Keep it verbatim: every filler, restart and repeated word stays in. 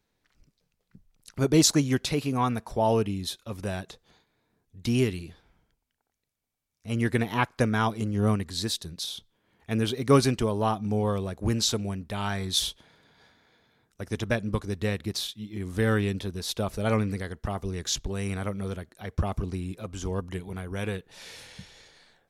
But basically, you're taking on the qualities of that deity, and you're going to act them out in your own existence. And there's it goes into a lot more, like when someone dies, like the Tibetan Book of the Dead gets you know, very into this stuff that I don't even think I could properly explain. I don't know that I, I properly absorbed it when I read it.